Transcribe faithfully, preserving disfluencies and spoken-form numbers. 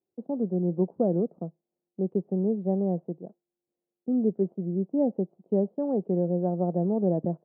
l'impression de donner beaucoup à l'autre, mais que ce n'est jamais assez bien. Une des possibilités à cette situation est que le réservoir d'amour de la personne